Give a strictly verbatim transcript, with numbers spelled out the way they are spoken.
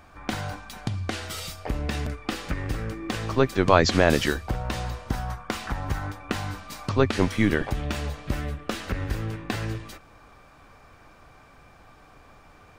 Click Device Manager. Click Computer.